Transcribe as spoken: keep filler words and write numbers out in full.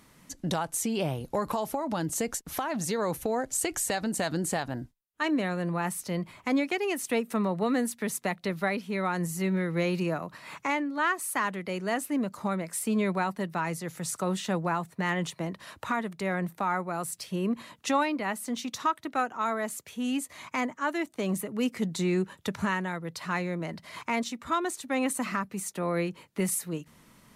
.ca or call four one six, five zero four, six seven seven seven. I'm Marilyn Weston, and you're getting it straight from a woman's perspective right here on Zoomer Radio. And last Saturday, Leslie McCormick, Senior Wealth Advisor for Scotia Wealth Management, part of Darren Farwell's team, joined us, and she talked about R S Ps and other things that we could do to plan our retirement. And she promised to bring us a happy story this week.